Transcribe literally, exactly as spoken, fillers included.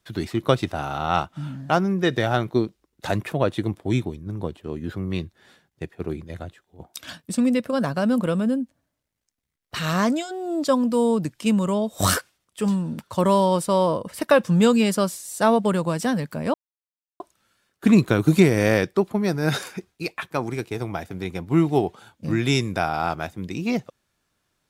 수도 있을 것이다. 음. 라는 데 대한 그 단초가 지금 보이고 있는 거죠. 유승민 대표로 인해 가지고. 유승민 대표가 나가면 그러면은 반윤 정도 느낌으로 확 좀 걸어서 색깔 분명히 해서 싸워보려고 하지 않을까요? 그러니까요. 그게 또 보면은 이게 아까 우리가 계속 말씀드린 게 물고 물린다 말씀드린 이게